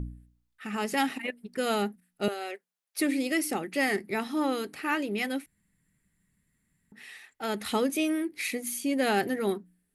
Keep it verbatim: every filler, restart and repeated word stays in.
还好像还有一个呃，就是一个小镇，然后它里面的呃淘金时期的那种。